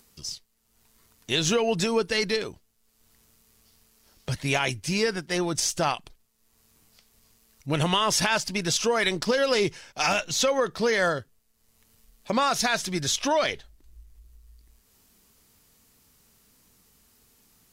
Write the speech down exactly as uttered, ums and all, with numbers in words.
Israel will do what they do. But the idea that they would stop when Hamas has to be destroyed, and clearly, uh, so we're clear, Hamas has to be destroyed.